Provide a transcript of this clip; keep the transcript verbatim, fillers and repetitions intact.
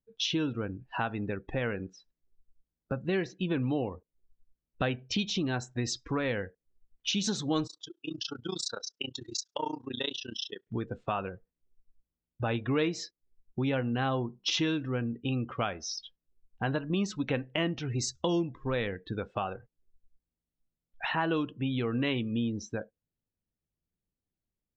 children have in their parents. But there's even more. By teaching us this prayer, Jesus wants to introduce us into his own relationship with the Father. By grace, we are now children in Christ, and that means we can enter his own prayer to the Father. Hallowed be your name means that